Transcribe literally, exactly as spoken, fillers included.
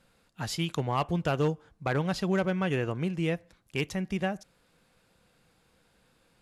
Así como ha apuntado, Barón aseguraba en mayo de dos mil diez que esta entidad